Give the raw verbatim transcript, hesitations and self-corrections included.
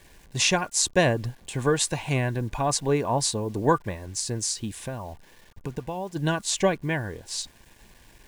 The shot sped, traversed the hand and possibly also the workman since he fell, but the ball did not strike Marius.